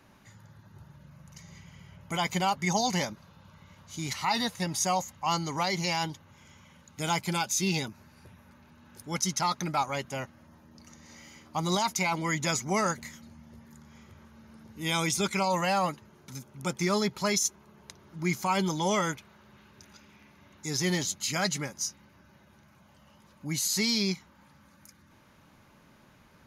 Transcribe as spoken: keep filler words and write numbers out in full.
But I cannot behold him. He hideth himself on the right hand, that I cannot see him. What's he talking about right there? On the left hand, where he does work, you know, he's looking all around, but the only place we find the Lord is in his judgments. We see